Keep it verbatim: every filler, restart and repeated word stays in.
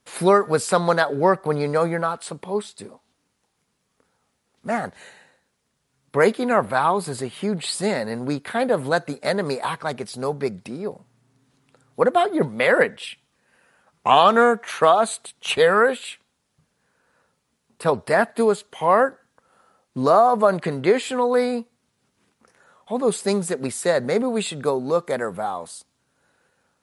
flirt with someone at work when you know you're not supposed to. Man, breaking our vows is a huge sin, and we kind of let the enemy act like it's no big deal. What about your marriage? Honor, trust, cherish, till death do us part, love unconditionally. All those things that we said, maybe we should go look at our vows.